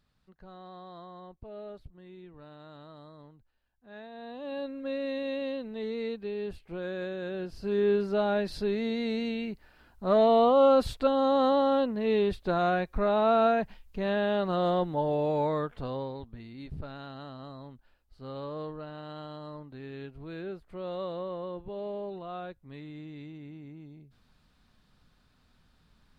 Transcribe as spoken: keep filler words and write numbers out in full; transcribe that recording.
Compass me round, and many distresses I see. Astonished I cry, can a mortal be found? Surrounded with trouble like me.